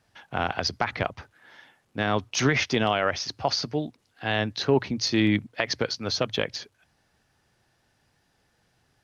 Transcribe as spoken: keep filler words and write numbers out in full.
uh, as a backup. Now, drift in I R S is possible, and talking to experts on the subject,